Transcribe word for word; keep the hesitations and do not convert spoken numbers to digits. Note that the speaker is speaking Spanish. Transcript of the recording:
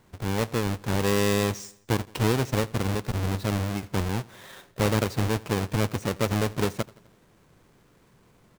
Te voy a preguntar es, ¿por qué le estaba ocurriendo también eso a mi hijo, no? Toda la razón de que él tenga que estar pasando por esta